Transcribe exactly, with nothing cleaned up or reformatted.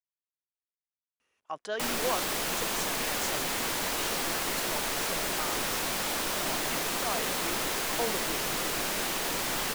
I'll tell you what, all of you.